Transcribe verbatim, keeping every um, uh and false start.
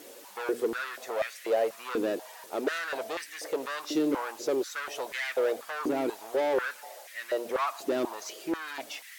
very familiar to us, the idea that a man in a business convention or in some social gathering pulls out his wallet and then drops down this huge